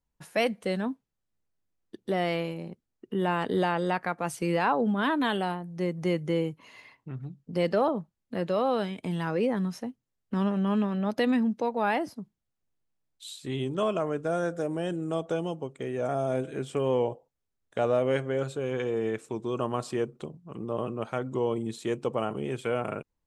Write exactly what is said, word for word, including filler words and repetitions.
afecte, ¿no? La, la, la, la capacidad humana, la de, de, de, Ujú. de todo, de todo en, en la vida, no sé. No, no, no, no, no temes un poco a eso. Sí, no, la verdad de temer no temo porque ya eso cada vez veo ese futuro más cierto. No, no es algo incierto para mí. O sea,